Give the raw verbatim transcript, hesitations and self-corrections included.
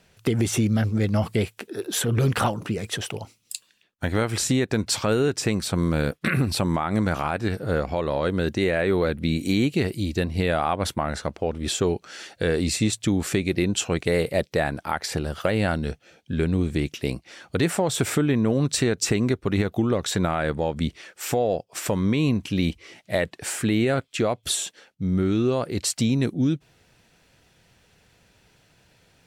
Det vil sige, at man vil nok ikke, så lønkraven bliver ikke så stor. Man kan i hvert fald sige, at den tredje ting, som, øh, som mange med rette øh, holder øje med, det er jo, at vi ikke i den her arbejdsmarkedsrapport, vi så øh, i sidste uge, fik et indtryk af, at der er en accelererende lønudvikling. Og det får selvfølgelig nogen til at tænke på det her Goldilocks-scenarie, hvor vi får formentlig, at flere jobs møder et stigende udbud